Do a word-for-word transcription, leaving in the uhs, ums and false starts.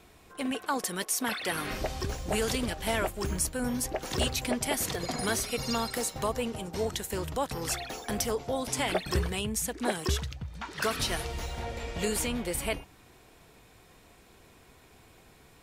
In the ultimate smackdown, wielding a pair of wooden spoons, each contestant must hit markers bobbing in water-filled bottles until all ten remain submerged. Gotcha! Losing this head...